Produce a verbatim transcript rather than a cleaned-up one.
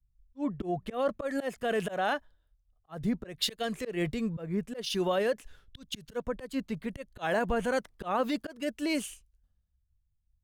तू डोक्यावर पडलायस का रे जरा? आधी प्रेक्षकांचे रेटिंग बघितल्याशिवायच तू चित्रपटाची तिकिटे काळ्या बाजारात का विकत घेतलीस?